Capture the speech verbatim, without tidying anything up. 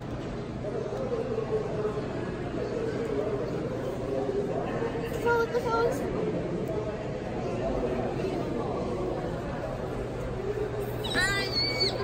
Follow the phones.